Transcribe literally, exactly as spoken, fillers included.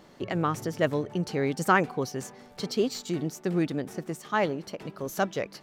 and master's level interior design courses to teach students the rudiments of this highly technical subject.